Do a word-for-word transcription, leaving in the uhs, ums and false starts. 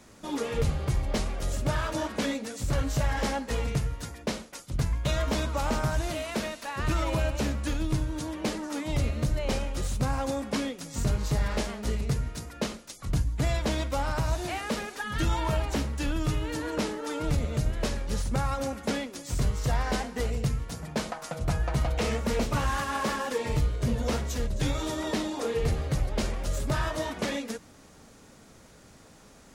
Smile will bring you sunshine day. Everybody, Everybody do what you do. Your smile will bring you sunshine day. Everybody, Everybody do what you do. Your smile will bring you sunshine day. Everybody do what you do. Smile will bring you.